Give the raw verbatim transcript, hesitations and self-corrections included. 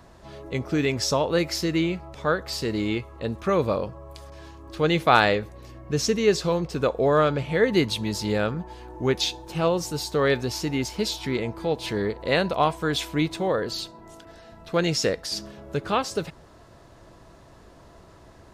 including Salt Lake City, Park City, and Provo. twenty-five. The city is home to the Orem Heritage Museum, which tells the story of the city's history and culture and offers free tours. twenty-six. The cost of